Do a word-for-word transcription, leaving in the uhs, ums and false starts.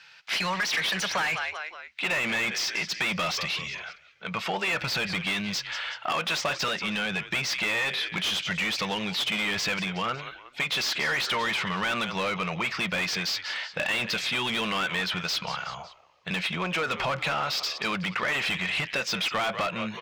Fuel restrictions apply. G'day mates, it's B-Buster here. And before the episode begins, I would just like to let you know that Be Scared, which is produced along with Studio seventy-one, features scary stories from around the globe on a weekly basis that aim to fuel your nightmares with a smile. And if you enjoy the podcast, it would be great if you could hit that subscribe button